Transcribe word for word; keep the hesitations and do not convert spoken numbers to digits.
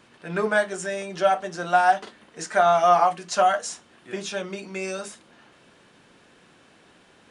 The new magazine dropped in July. It's called uh, Off the Charts, yeah. Featuring Meek Mills.